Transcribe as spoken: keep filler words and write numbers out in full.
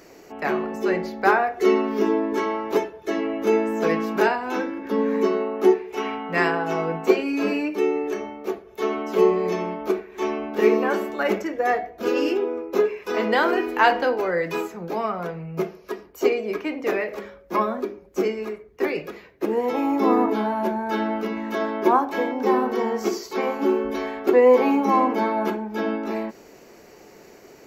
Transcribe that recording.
Down, switch back, switch back. Now D, two, three. Now slide to that E. And now let's add the words. One, two, you can do it. One, two, three. Pretty woman, walking down the street. Pretty woman.